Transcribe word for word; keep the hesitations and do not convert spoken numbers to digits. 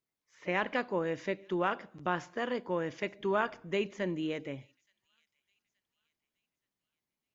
Zeharkako efektuak bazterreko efektuak deitzen diete.